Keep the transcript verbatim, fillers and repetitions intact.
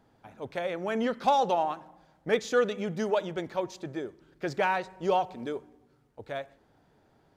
Okay? And when you're called on, make sure that you do what you've been coached to do. Because, guys, you all can do it. Okay?